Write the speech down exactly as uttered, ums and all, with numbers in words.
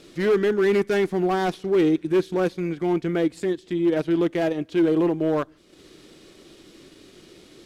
If you remember anything from last week, this lesson is going to make sense to you as we look at it into a little more